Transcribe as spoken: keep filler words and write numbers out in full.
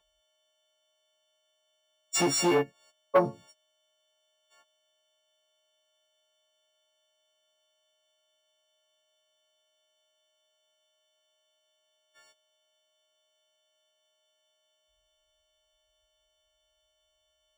Sì, sì. Oh.